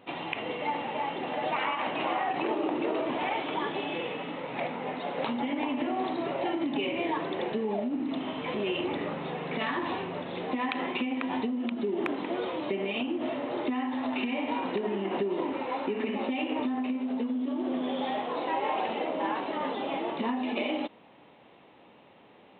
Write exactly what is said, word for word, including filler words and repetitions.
Tenebroso Tugget, Doom, Click, Cat, Tat, Cat, Doom, Doom. The name, Tat, Cat, Doom, Doom. You can say Tat, Cat, Doom, Doom. Tat, Cat.